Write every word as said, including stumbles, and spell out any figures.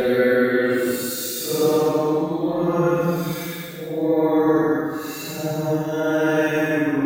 There's so much more time.